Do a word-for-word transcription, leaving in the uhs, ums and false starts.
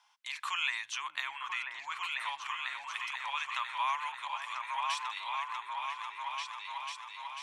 Il collegio è uno dei due che coprono le Metropolitan Borough of Rochdale.